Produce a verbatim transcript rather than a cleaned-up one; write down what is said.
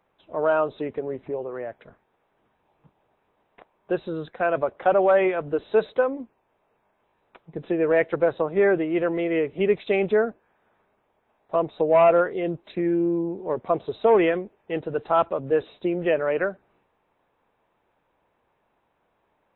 around so you can refuel the reactor. This is kind of a cutaway of the system. You can see the reactor vessel here, the intermediate heat exchanger pumps the water into, or pumps the sodium into the top of this steam generator.